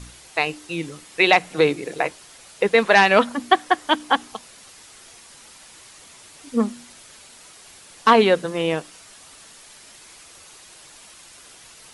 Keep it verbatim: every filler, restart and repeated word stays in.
Tranquilo. Relax, baby, relax. Es temprano. Ay, Dios mío.